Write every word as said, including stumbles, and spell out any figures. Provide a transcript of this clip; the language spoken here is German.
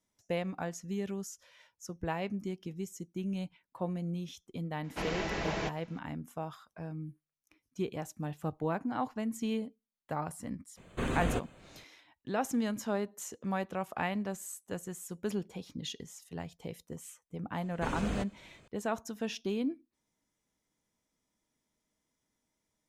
Spam als Virus, so bleiben dir gewisse Dinge, kommen nicht in dein Feld oder bleiben einfach ähm, dir erstmal verborgen, auch wenn sie da sind. Also lassen wir uns heute mal darauf ein, dass, dass es so ein bisschen technisch ist. Vielleicht hilft es dem einen oder anderen, das auch zu verstehen.